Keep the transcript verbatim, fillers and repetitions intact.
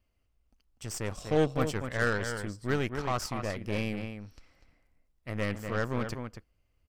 just a whole bunch of errors to really cost you that game, and then for everyone to